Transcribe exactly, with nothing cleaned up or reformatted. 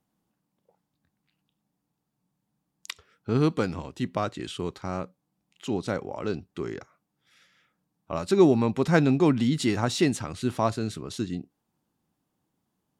和合本、哦、第八节说他坐在瓦楞堆啊。好了，这个我们不太能够理解他现场是发生什么事情。